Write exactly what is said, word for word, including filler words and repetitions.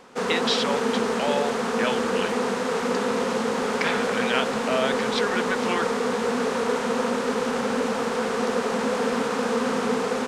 insult to all elderly. God, uh, conservative